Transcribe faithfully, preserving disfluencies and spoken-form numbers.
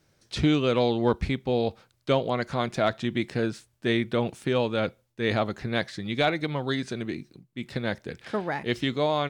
too little where people don't want to contact you because they don't feel that they have a connection. You got to give them a reason to be, be connected. Correct. If you go on